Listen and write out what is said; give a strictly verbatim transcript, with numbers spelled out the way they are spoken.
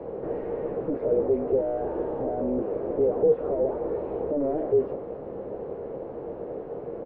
Looks like a big uh, um, yeah, horse collar. Anyway, it's